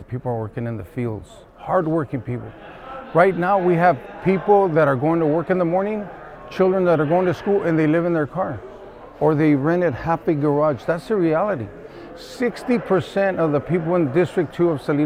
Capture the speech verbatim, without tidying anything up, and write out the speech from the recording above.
People are working in the fields, hardworking people. Right now we have people that are going to work in the morning, children that are going to school, and they live in their car. Or they rented half a garage. That's the reality. sixty percent of the people in District two of Salinas